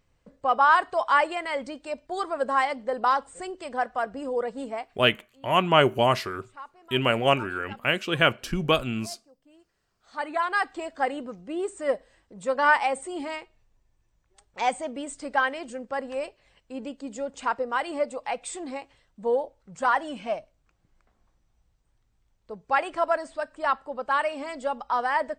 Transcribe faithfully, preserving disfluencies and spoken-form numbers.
पवार तो आईएनएलडी के पूर्व विधायक दिलबाग सिंह के घर पर भी हो रही है. Like on my washer in my laundry room, I actually have two buttons. Haryana के करीब बीस जगह ऐसी हैं, ऐसे बीस ठिकाने जिन पर ये ईडी की जो छापेमारी है, जो एक्शन है, वो जारी है. तो बड़ी खबर इस वक्त की आपको बता रहे हैं, जब अवैध